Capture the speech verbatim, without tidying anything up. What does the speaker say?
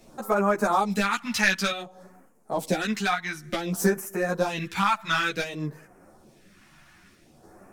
Weil heute Abend der Attentäter auf der Anklagebank sitzt, der deinen Partner, deinen